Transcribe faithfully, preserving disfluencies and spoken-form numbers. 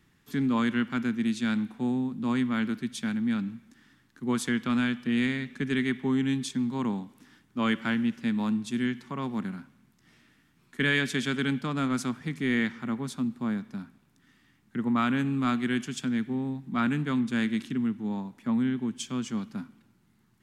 즉 너희를 받아들이지 않고 너희 말도 듣지 않으면 그곳을 떠날 때에 그들에게 보이는 증거로 너희 발밑에 먼지를 털어버려라. 그래야 제자들은 떠나가서 회개하라고 선포하였다. 그리고 많은 마귀를 쫓아내고 많은 병자에게 기름을 부어 병을 고쳐 주었다.